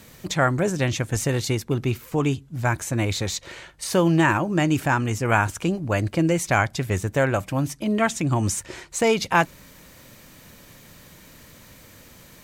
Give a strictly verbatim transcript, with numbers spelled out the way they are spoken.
Term residential facilities will be fully vaccinated. So now many families are asking, when can they start to visit their loved ones in nursing homes? Sage at